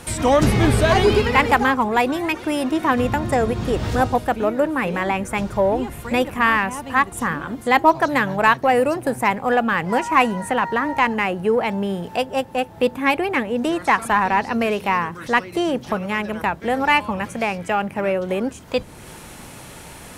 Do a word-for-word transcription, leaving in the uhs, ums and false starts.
การกลับมาของ Lightning McQueen ที่คราวนี้ต้องเจอวิกฤตเมื่อพบกับรถรุ่นใหม่มาแรงแซงโค้งใน Cars ภาค สาม และพบกับหนังรักวัยรุ่นสุดแสนโอลหม่านเมื่อชายหญิงสลับร่างกันใน You and Me เอ็กซ์ เอ็กซ์ เอ็กซ์ ปิดท้ายด้วยหนังอินดี้จากสหรัฐอเมริกา Lucky ผลงานกำกับเรื่องแรกของนักแสดงจอห์น คาร์เรล ลินช์